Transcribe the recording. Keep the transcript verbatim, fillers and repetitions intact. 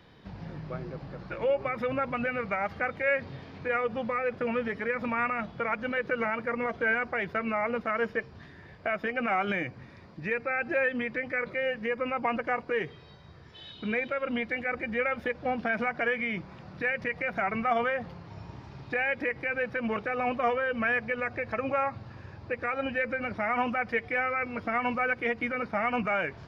ਤੇ ਉਹ ਬਸ ਉਹਨਾਂ ਬੰਦਿਆਂ ਨੇ ਅਰਦਾਸ ਕਰਕੇ ਤੇ ਉਸ ਤੋਂ ਬਾਅਦ ਇੱਥੇ ਹੁਣ ਵਿਕ ਰਿਹਾ ਸਮਾਨ। ਤੇ ਅੱਜ ਮੈਂ ਇੱਥੇ ਐਲਾਨ ਕਰਨ ਵਾਸਤੇ ਆਇਆ, ਭਾਈ ਸਾਹਿਬ ਨਾਲ ਨੇ, ਸਾਰੇ ਸਿੱਖ ਸਿੰਘ ਨਾਲ ਨੇ। ਜੇ ਤਾਂ ਅੱਜ ਮੀਟਿੰਗ ਕਰਕੇ ਜੇ ਤਾਂ ਨਾ ਬੰਦ ਕਰਤੇ, ਨਹੀਂ ਤਾਂ ਫਿਰ ਮੀਟਿੰਗ ਕਰਕੇ ਜਿਹੜਾ ਸਿੱਖ ਕੌਮ ਫੈਸਲਾ ਕਰੇਗੀ, ਚਾਹੇ ਠੇਕੇ ਸਾੜਨ ਦਾ ਹੋਵੇ, ਚਾਹੇ ਠੇਕੇ ਦੇ ਇੱਥੇ ਮੋਰਚਾ ਲਾਉਣ ਦਾ ਹੋਵੇ, ਮੈਂ ਅੱਗੇ ਲੱਗ ਕੇ ਖੜੂੰਗਾ। ਤੇ ਕੱਲ੍ਹ ਨੂੰ ਜੇ ਤੇ ਨੁਕਸਾਨ ਹੁੰਦਾ, ਠੇਕਿਆਂ ਦਾ ਨੁਕਸਾਨ ਹੁੰਦਾ ਜਾਂ ਕਿਸੇ ਚੀਜ਼ ਦਾ ਨੁਕਸਾਨ ਹੁੰਦਾ ਹੈ,